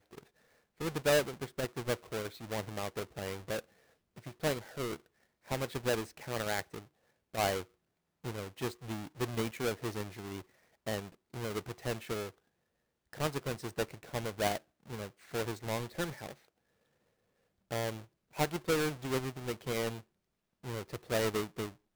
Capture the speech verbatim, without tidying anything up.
From a development perspective, of course, you want him out there playing, but if he's playing hurt, how much of that is counteracted by, you know, just the, the nature of his injury and, you know, the potential consequences that could come of that, you know, for his long-term health. Um, hockey players do everything they can, you know, to play. They, they